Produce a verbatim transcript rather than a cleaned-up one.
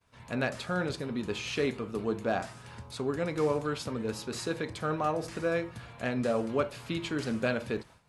And that turn is going to be the shape of the wood bat. So we're going to go over some of the specific turn models today and uh, what features and benefits